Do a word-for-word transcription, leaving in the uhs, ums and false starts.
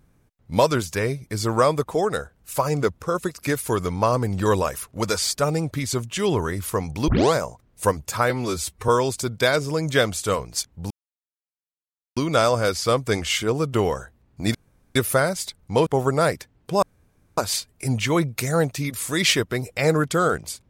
Mother's Day is around the corner. Find the perfect gift for the mom in your life with a stunning piece of jewelry from Blue Nile. From timeless pearls to dazzling gemstones, Blue Nile has something she'll adore. Need it fast? Most overnight. Plus, enjoy guaranteed free shipping and returns.